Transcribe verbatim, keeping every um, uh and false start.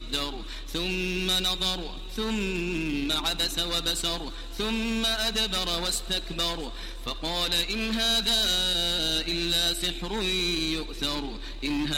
ثم نظر ثم عبس وبسر ثم أدبر واستكبر فقال إن هذا إلا سحر يؤثر إن